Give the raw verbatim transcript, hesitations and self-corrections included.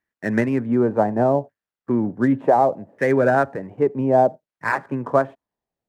And many of you, as I know, who reach out and say what up and hit me up, asking questions,